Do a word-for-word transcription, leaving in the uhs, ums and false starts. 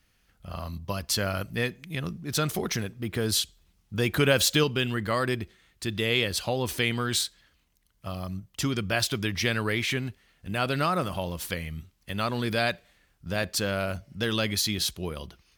Um, but, uh, it, you know, it's unfortunate because they could have still been regarded today as Hall of Famers, um, two of the best of their generation, and now they're not in the Hall of Fame. And not only that, that uh, their legacy is spoiled.